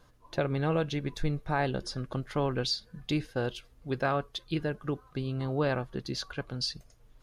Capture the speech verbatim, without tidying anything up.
Terminology between pilots and controllers differed without either group being aware of the discrepancy.